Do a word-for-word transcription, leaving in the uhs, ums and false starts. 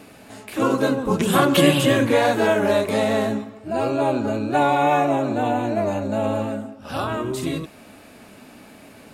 couldn't put something together again. La la la la la la la la. Haunted.